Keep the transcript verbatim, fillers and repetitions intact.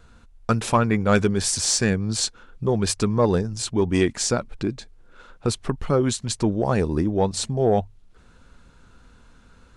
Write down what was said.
and finding neither Mister Sims nor Mister Mullins will be accepted, has proposed Mister Wiley once more.